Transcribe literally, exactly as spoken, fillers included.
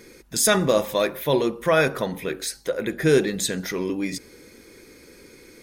The Sandbar fight followed prior conflicts that had occurred in central Louisiana.